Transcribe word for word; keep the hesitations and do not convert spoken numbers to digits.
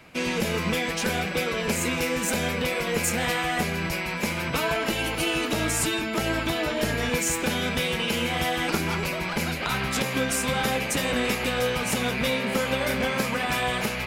Metropolis is under attack by the evil supervillain is the maniac. Octopus-like tentacles are made for their wrath.